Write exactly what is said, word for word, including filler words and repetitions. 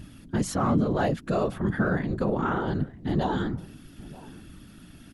I saw the life go from her and go on and on.